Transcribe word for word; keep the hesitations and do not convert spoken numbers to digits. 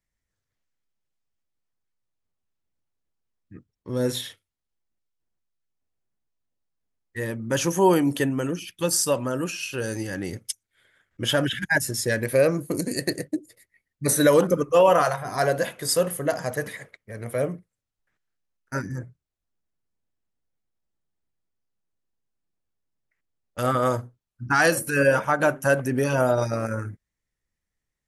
ماشي. يعني بشوفه يمكن ملوش قصة، ملوش يعني، مش مش حاسس يعني، فاهم؟ بس لو انت بتدور على على ضحك صرف، لا هتضحك يعني، فاهم؟ اه اه. انت عايز ت- حاجة تهدي بيها.